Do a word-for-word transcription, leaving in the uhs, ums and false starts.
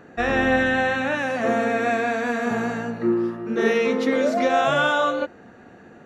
Nature's gone.